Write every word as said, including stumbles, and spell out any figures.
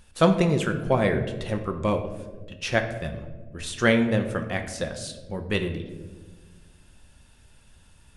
Something is required to temper both, to check them, restrain them from excess, morbidity.